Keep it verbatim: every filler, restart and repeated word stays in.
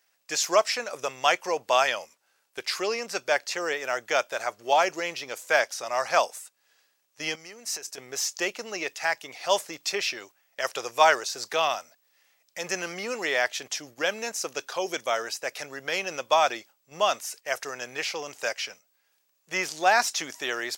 Disruption of the microbiome, the trillions of bacteria in our gut that have wide-ranging effects on our health. The immune system mistakenly attacking healthy tissue after the virus is gone. And an immune reaction to remnants of the COVID virus that can remain in the body months after an initial infection. These last two theories